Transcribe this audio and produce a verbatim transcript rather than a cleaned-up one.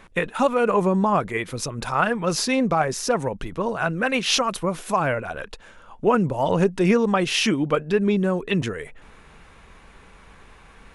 It hovered over Margate for some time, was seen by several people, and many shots were fired at it. One ball hit the heel of my shoe but did me no injury.